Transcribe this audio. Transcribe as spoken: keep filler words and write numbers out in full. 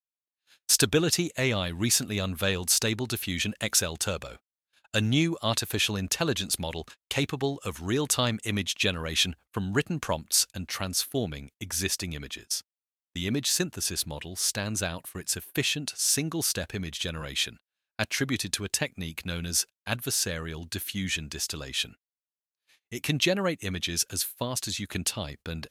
Stability A I recently unveiled Stable Diffusion X L Turbo, a new artificial intelligence model capable of real-time image generation from written prompts and transforming existing images. The image synthesis model stands out for its efficient single-step image generation, attributed to a technique known as adversarial diffusion distillation. It can generate images as fast as you can type and